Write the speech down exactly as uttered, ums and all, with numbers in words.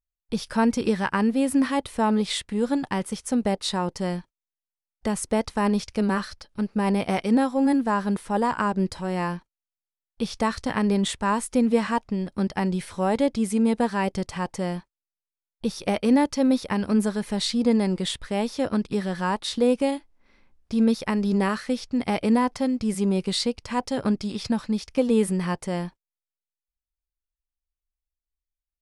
Ich konnte ihre Anwesenheit förmlich spüren, als ich zum Bett schaute. Das Bett war nicht gemacht und meine Erinnerungen waren voller Abenteuer. Ich dachte an den Spaß, den wir hatten, und an die Freude, die sie mir bereitet hatte. Ich erinnerte mich an unsere verschiedenen Gespräche und ihre Ratschläge, die mich an die Nachrichten erinnerten, die sie mir geschickt hatte und die ich noch nicht gelesen hatte.